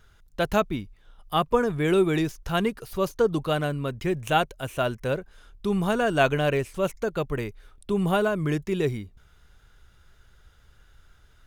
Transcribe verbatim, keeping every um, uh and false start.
तथापि, आपण वेळोवेळी स्थानिक स्वस्त दुकानांमध्ये जात असाल तर तुम्हाला लागणारे स्वस्त कपडे तुम्हाला मिळतीलही.